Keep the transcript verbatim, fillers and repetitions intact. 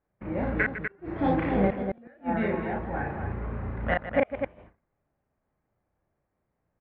Yeah. You do. That's why.